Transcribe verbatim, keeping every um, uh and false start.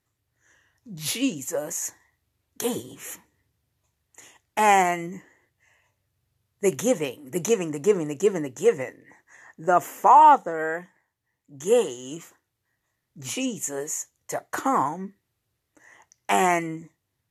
Jesus gave. And the giving, the giving, the giving, the giving, the giving. The Father gave Jesus to come and